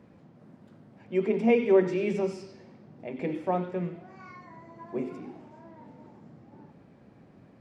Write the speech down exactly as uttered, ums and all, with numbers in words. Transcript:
You can take your Jesus and confront them with you.